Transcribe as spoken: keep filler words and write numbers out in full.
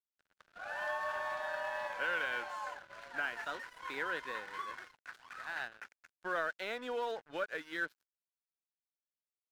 There it is. Nice. So spirited. Yeah. For our annual What a Year